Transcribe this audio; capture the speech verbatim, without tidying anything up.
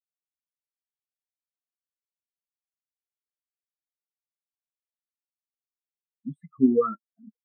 هو